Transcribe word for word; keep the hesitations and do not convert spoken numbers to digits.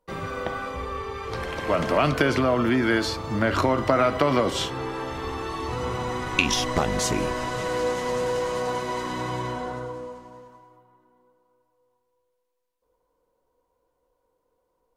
Cuanto antes la olvides, mejor para todos. Hispansi.